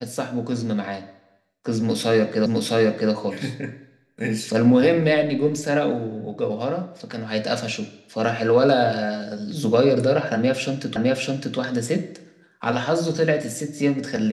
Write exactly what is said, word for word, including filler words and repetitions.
واحد صاحبه قزم معاه، قزم قصير كده، قزم قصير كده خالص. ماشي. فالمهم يعني جم سرقوا جوهرة، فكانوا هيتقفشوا، فراح الولا الصغير ده راح رميها في شنطة رميها في شنطة واحدة ست. على حظه طلعت الست دي متخلفة.